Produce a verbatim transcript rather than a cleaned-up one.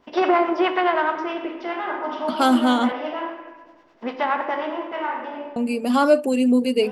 देखिए बहन जी, फिर आराम से ये पिक्चर ना कुछ होगी हाँ फिर हाँ बताइएगा, विचार करेंगे फिर आगे। होंगी मैं, हाँ मैं पूरी मूवी देख